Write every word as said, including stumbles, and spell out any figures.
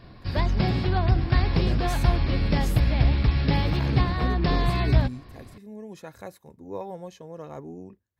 تکلیف ما رو مشخص کن. بگو آقا ما شما رو قبول